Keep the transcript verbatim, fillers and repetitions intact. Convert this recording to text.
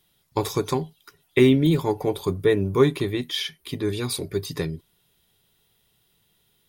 Entre-temps, Amy rencontre Ben Boykewich qui devient son petit ami.